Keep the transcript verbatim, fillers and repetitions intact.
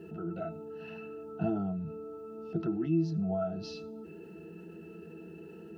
ever done. Um, but the reason was